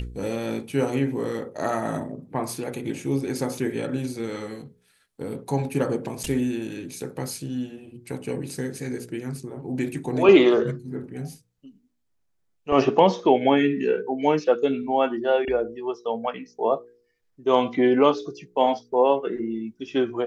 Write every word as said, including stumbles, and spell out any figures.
euh, tu arrives euh, à penser à quelque chose et ça se réalise euh, euh, comme tu l'avais pensé. Je ne sais pas si tu as, tu as eu ces, ces expériences-là ou bien tu connais Oui, quelqu'un qui a euh, ces expériences. non, je pense qu'au moins, euh, au moins chacun de nous a déjà eu à vivre ça au moins une fois. Donc, euh, lorsque tu penses fort et que tu es